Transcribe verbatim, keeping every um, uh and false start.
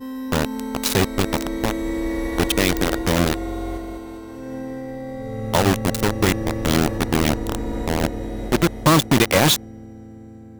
Always been so grateful for you for doing it. Would it cause me to ask